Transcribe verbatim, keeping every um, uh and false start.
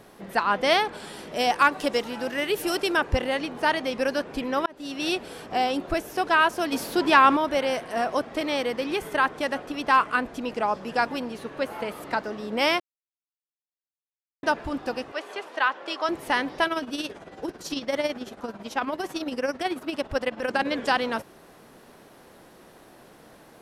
Eh, anche per ridurre i rifiuti, ma per realizzare dei prodotti innovativi. Eh, in questo caso li studiamo per eh, ottenere degli estratti ad attività antimicrobica, quindi su queste scatoline, appunto che questi estratti consentano di uccidere, diciamo così, microrganismi che potrebbero danneggiare i nostri